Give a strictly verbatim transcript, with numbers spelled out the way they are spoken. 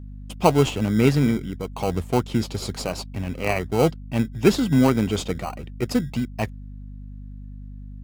He's published an amazing new ebook called The Four Keys to Success in an A I World, and this is more than just a guide. It's a deep